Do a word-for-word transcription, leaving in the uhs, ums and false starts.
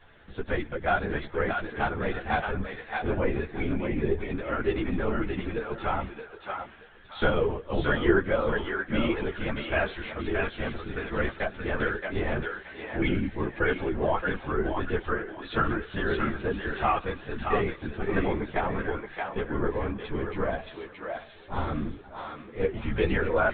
participate, but God in His grace has kind of made it happen the way that we needed it and didn't even know we didn't even at the time. So over a year ago, me and the campus pastors from the other campuses at Grace got together, and we were prayerfully walking through the different sermon series and the topics and dates and putting them on the calendar that we were going to address. Um, if you've been here the last